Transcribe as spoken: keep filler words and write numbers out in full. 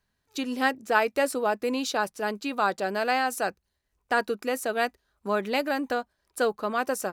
जिल्ह्यांत जायत्या सुवातींनी शास्त्रांचीं वाचनालयां आसात तातूंतले सगळ्यांत व्हडले ग्रंथ चौखमांत आसा.